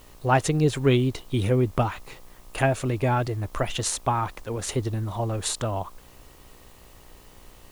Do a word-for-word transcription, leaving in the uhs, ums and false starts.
Lighting his reed, he hurried back, carefully guarding the precious spark that was hidden in the hollow stalk.